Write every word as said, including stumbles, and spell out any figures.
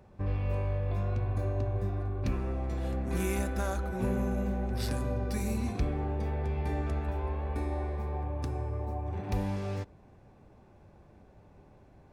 Мне так нужен ты.